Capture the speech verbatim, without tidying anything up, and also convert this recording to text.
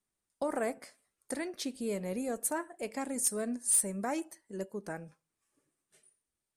Horrek tren txikien heriotza ekarri zuen zenbait lekutan.